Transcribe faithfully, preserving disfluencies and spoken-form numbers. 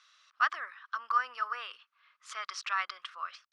Weather, I'm going your way, said a strident voice.